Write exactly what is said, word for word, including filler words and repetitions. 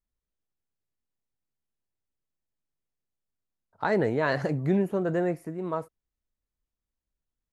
Aynen yani günün sonunda demek istediğim